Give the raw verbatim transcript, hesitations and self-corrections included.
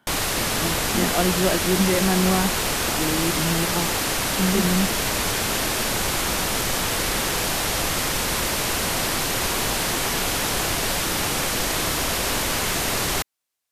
Ja, auch nicht so, als würden wir immer nur mhm.